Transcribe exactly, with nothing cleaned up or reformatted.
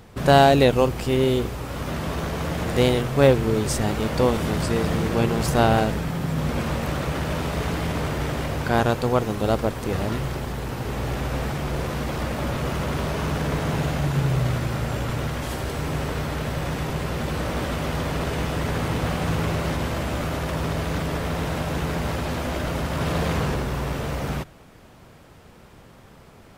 Está el error que den el juego y sale todo, entonces es muy bueno estar cada rato guardando la partida, ¿vale?